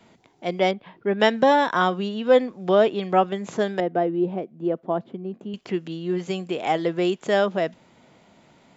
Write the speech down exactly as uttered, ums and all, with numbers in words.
And then remember, uh, we even were in Robinson whereby we had the opportunity to be using the elevator where